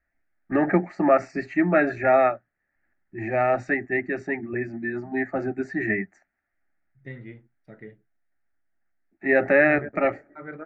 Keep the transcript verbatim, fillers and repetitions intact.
Não que eu costumasse assistir, mas já, já aceitei que ia ser inglês mesmo e fazer desse jeito. Entendi, saquei. E Na até verdade, para na verdade